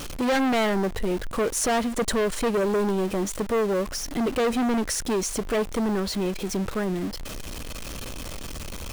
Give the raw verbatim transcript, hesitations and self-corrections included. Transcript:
The young man on the poop caught sight of the tall figure leaning against the bulwarks, and it gave him an excuse to break the monotony of his employment.